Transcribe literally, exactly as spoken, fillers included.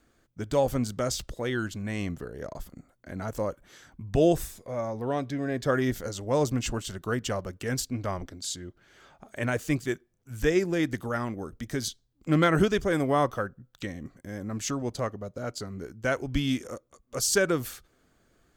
the Dolphins' best player's name very often. And I thought both uh, Laurent Duvernay-Tardif as well as Mitch Schwartz did a great job against Ndamukong Suh. And I think that they laid the groundwork because no matter who they play in the wild card game, and I'm sure we'll talk about that some, that will be a, a set of